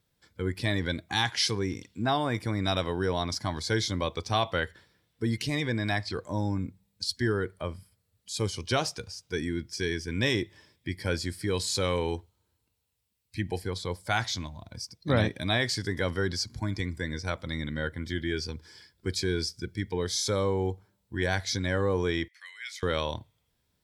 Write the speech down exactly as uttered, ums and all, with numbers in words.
that we can't even actually, not only can we not have a real honest conversation about the topic, but you can't even enact your own spirit of social justice that you would say is innate because you feel so, people feel so factionalized. Right. And I, and I actually think a very disappointing thing is happening in American Judaism, which is that people are so reactionarily pro-Israel